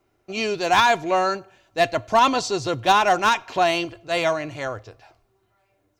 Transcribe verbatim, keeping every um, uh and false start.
you that I've learned that the promises of God are not claimed, they are inherited.